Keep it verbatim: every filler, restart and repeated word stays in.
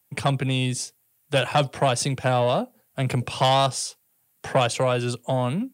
companies that have pricing power and can pass price rises on